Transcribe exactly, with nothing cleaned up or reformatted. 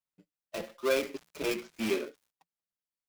at Great Escape Field.